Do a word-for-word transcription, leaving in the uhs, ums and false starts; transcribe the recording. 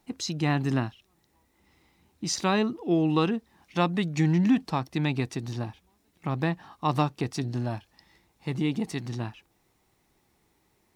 Hepsi geldiler. İsrail oğulları Rabbe gönüllü takdime getirdiler. Rabbe adak getirdiler. Hediye getirdiler.